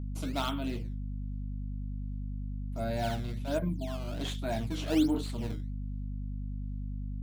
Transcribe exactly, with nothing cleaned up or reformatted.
الراجل ده عمل ايه. فيعني فاهم، آه، قشطه يعني مفيش اي فرصه برضه.